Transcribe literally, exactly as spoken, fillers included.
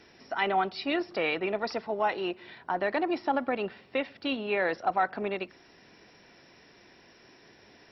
I know on Tuesday, the University of Hawaii, uh, they're going to be celebrating fifty years of our community